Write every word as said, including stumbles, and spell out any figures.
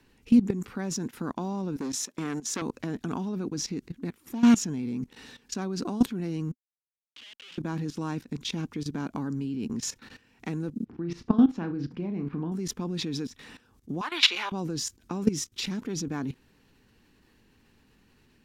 He'd been present for all of this, and so and, and all of it was fascinating. So I was alternating about his life and chapters about our meetings. And the response I was getting from all these publishers is, why does she have all those all these chapters about it?